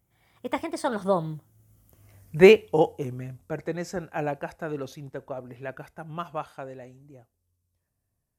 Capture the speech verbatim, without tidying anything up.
Esta gente son los D O M. D O M. Pertenecen a la casta de los intocables, la casta más baja de la India.